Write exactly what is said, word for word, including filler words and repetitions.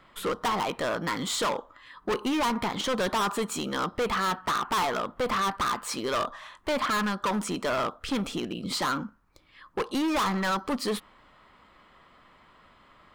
所带来的难受，我依然感受得到自己呢被他打败了，被他打击了，被他呢攻击得遍体鳞伤。我依然呢不知